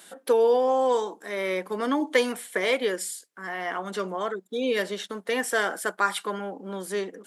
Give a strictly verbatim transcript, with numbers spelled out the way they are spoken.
Tô, eh, como eu não tenho férias, eh, aonde eu moro aqui, a gente não tem essa essa parte como nos e